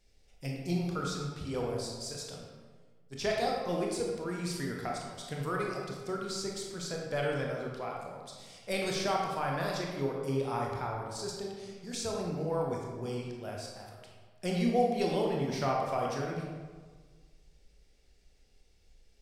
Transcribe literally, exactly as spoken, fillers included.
and in-person P O S system. The checkout, oh, it's a breeze for your customers, converting up to thirty-six percent better than other platforms. And with Shopify Magic, your A I-powered assistant, you're selling more with way less effort. And you won't be alone in your Shopify journey.